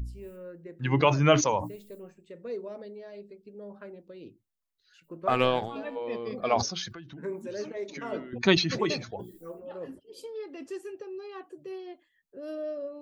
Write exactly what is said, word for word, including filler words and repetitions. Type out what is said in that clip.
Niveau cardinal, ça va. Alors, euh, alors ça, je sais pas du tout. Que, quand il fait froid, il fait froid.